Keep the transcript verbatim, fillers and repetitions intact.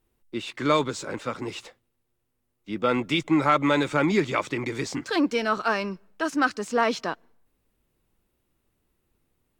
Ich glaube es einfach nicht. Die Banditen haben meine Familie auf dem Gewissen. Trink dir noch ein. Das macht es leichter.